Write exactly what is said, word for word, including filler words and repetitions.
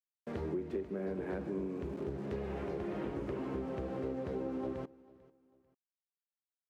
We take Manhattan.